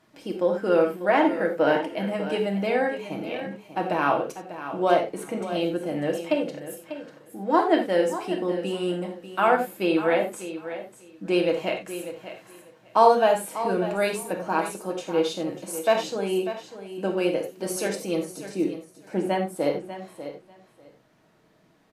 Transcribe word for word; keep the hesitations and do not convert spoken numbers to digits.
people who have read her book and have given their opinion about what is contained within those pages. One of those people being our favorite, David Hicks. All of us who embrace the classical tradition, especially the way that the Circe Institute presents it,